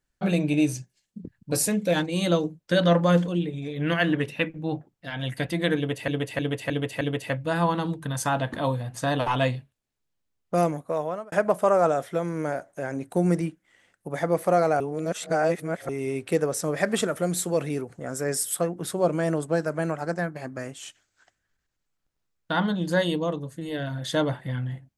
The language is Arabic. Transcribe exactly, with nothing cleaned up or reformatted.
بالانجليزي. بس انت يعني ايه، لو تقدر بقى تقول لي النوع اللي بتحبه، يعني الكاتيجوري اللي بتحل بتحل بتحل بتحل بتحبها، وانا ممكن اساعدك قوي، هتسهل عليا. فاهمك. اه وانا بحب اتفرج على افلام آه، يعني كوميدي، وبحب اتفرج على وناس عايش ملح كده. بس ما بحبش الافلام السوبر هيرو، يعني زي سو- سوبر مان وسبايدر مان والحاجات دي ما بحبهاش. تعمل زي برضه فيها شبه يعني.